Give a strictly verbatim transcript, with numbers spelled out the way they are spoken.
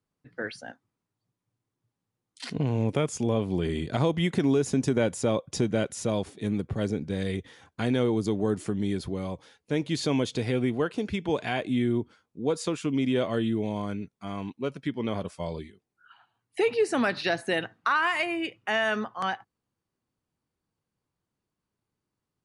person. Oh, that's lovely. I hope you can listen to that self to that self in the present day. I know it was a word for me as well. Thank you so much to Haley. Where can people at you? What social media are you on? Um, let the people know how to follow you. Thank you so much, Justin. I am on